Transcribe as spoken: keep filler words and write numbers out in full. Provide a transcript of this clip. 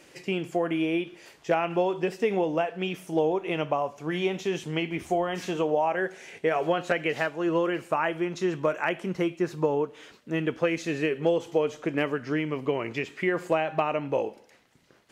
sixteen forty-eight John boat. This thing will let me float in about three inches, maybe four inches of water. Yeah, once I get heavily loaded, five inches. But I can take this boat into places that most boats could never dream of going. Just pure flat bottom boat.